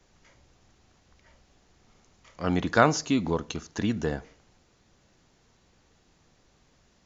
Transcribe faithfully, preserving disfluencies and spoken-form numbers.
американские горки в три дэ